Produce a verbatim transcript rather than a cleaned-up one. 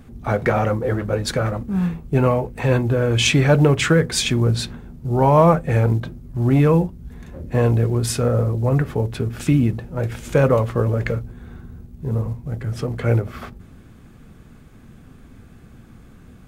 I've got them, everybody's got them, mm. you know, and uh, she had no tricks. She was raw and real, and it was uh, wonderful to feed. I fed off her like a, you know, like a, some kind of